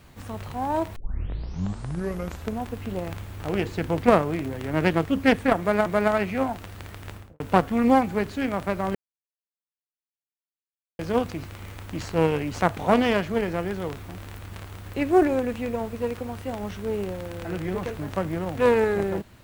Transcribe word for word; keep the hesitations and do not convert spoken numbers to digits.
cent trente. Un instrument populaire. Ah oui, à cette époque-là, oui. Il y en avait dans toutes les fermes, dans la, dans la région. Pas tout le monde jouait dessus, mais enfin dans les, les autres, ils, ils, se, ils s'apprenaient à jouer les uns les autres. Hein. Et vous, le, le violon, vous avez commencé à en jouer euh, ah, le violon, je ne connais pas le violon. Le...